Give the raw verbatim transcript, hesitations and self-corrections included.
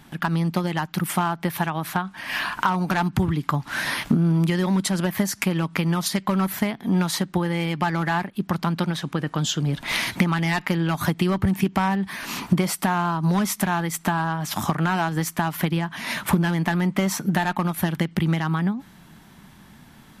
acercamiento de la trufa de Zaragoza a un gran público. Yo digo muchas veces que lo que no se conoce no se puede valorar y por tanto no se puede consumir. De manera que el objetivo principal de esta muestra, de estas jornadas, de esta feria, fundamentalmente es dar a conocer de primera mano